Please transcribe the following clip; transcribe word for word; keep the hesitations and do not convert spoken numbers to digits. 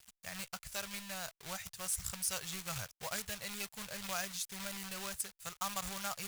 يعني أكثر من واحد فاصلة خمسة جيجا هرتز. وأيضا أن يكون المعالج ثماني النواة، فالأمر هنا